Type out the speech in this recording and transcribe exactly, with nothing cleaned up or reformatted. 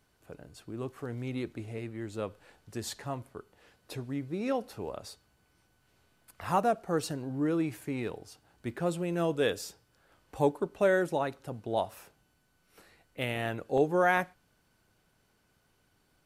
confidence. We look for immediate behaviors of discomfort to reveal to us how that person really feels. Because we know this, poker players like to bluff and overact